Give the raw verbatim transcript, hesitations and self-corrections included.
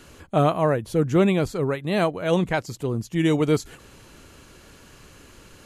Uh, all right, so joining us uh, right now, Ellen Katz is still in studio with us.